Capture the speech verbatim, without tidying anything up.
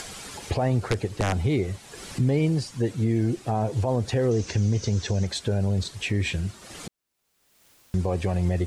playing cricket down here means that you are voluntarily committing to an external institution by joining Medic